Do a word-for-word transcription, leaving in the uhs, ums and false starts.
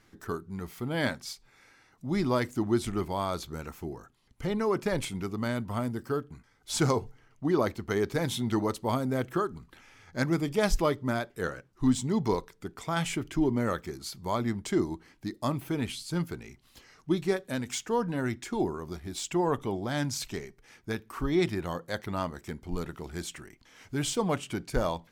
curtain of finance. We like the Wizard of Oz metaphor. Pay no attention to the man behind the curtain. So we like to pay attention to what's behind that curtain. And with a guest like Matt Ehret, whose new book, The Clash of Two Americas, Volume two, The Unfinished Symphony, we get an extraordinary tour of the historical landscape that created our economic and political history. There's so much to tell,